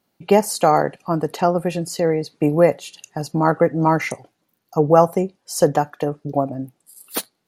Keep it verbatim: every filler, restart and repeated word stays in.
She guest-starred on the television series "Bewitched" as Margaret Marshall, a wealthy, seductive woman.